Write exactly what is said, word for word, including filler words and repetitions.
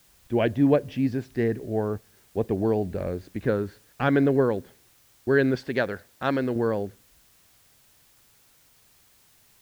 Do I do what Jesus did or what the world does? Because I'm in the world. We're in this together. I'm in the world.